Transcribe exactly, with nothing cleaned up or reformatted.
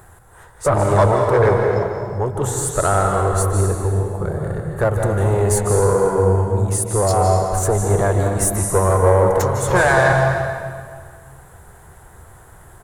Sì, è molto, molto strano lo stile comunque, cartunesco, misto a semi-realistico a volte, non so. Cioè,